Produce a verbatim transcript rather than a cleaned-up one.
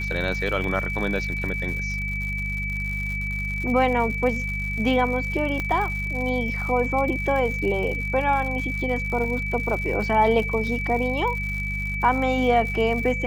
gustaría hacer o alguna recomendación que me tengas. Bueno, pues digamos que ahorita mi hobby favorito es leer, pero ni siquiera es por gusto propio, o sea, le cogí cariño a medida que empecé